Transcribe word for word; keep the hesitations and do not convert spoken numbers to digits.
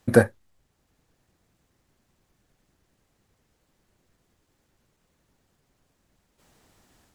انت.